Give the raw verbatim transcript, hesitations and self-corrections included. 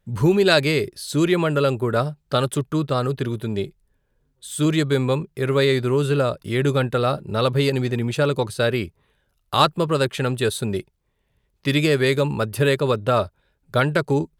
భూమిలాగే సూర్యమండలంకూడా తన చుట్టూ తాను తిరుగుతుంది. సూర్యబింబం ఇరవై ఐదు రోజుల ఏడు గంటల నలభై ఎనిమిది నిమిషాలకొకసారి ఆత్మప్రదక్షిణం చేస్తుంది. తిరిగే వేగం మధ్యరేఖ వద్ద గంటకు